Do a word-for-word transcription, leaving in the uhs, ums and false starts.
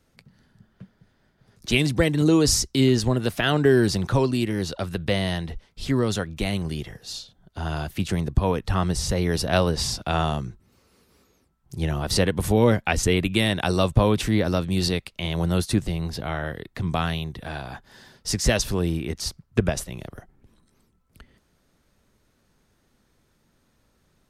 James Brandon Lewis is one of the founders and co-leaders of the band Heroes Are Gang Leaders, uh, featuring the poet Thomas Sayers Ellis. Um, you know, I've said it before, I say it again. I love poetry, I love music, and when those two things are combined uh, successfully, it's the best thing ever.